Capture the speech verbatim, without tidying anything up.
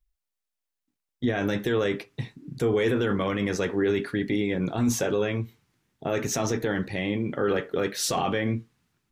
Yeah, and like they're like the way that they're moaning is like really creepy and unsettling. Uh, like it sounds like they're in pain or like like sobbing.